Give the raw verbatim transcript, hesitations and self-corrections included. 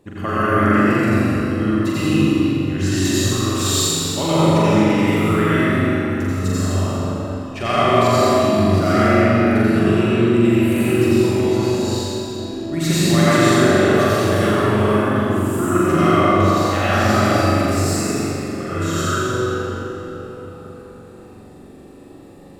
You're part of our identity, your routine, your existence purpose. All of which we take for granted until it's gone. Job loss, anxiety, irritability, negative feelings, hopelessness. Recent widespread loss of federal government, further job loss, downsizing, and sick, but uncertain.